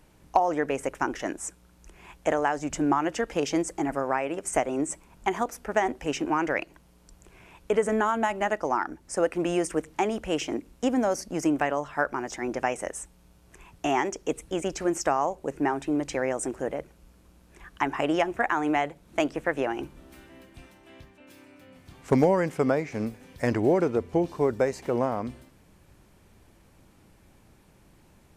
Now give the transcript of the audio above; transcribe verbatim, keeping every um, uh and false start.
all your basic functions. It allows you to monitor patients in a variety of settings and helps prevent patient wandering. It is a non-magnetic alarm, so it can be used with any patient, even those using vital heart monitoring devices. And it's easy to install with mounting materials included. I'm Heidi Young for Alimed. Thank you for viewing. For more information and to order the pull cord basic alarm,